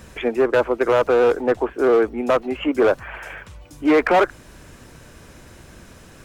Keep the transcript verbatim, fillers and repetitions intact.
Științific care a fost declarată necurs, inadmisibilă. E clar